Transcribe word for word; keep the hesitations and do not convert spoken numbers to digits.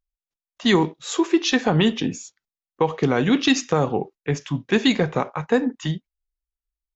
Tio sufiĉe famiĝis, por ke la juĝistaro estu devigata atenti.